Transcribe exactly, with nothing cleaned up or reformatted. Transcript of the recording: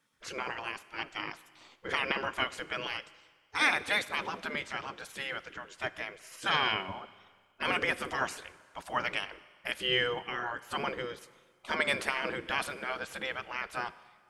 It's not our last podcast. We've had a number of folks who've been like, ah, Jason, I'd love to meet you. I'd love to see you at the Georgia Tech game. So, I'm going to be at the varsity before the game. If you are someone who's coming in town who doesn't know the city of Atlanta,